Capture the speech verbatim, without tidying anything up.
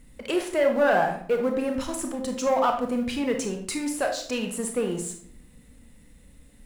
If there were, it would be impossible to draw up with impunity two such deeds as these.